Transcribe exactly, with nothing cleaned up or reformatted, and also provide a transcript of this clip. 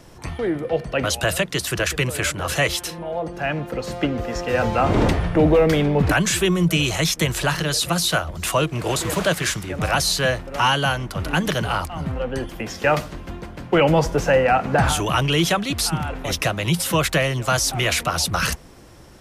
was perfekt ist für das Spinnfischen auf Hecht. Dann schwimmen die Hechte in flacheres Wasser und folgen großen Futterfischen wie Brasse, Aaland und anderen Arten. So angle ich am liebsten. Ich kann mir nichts vorstellen, was mehr Spaß macht.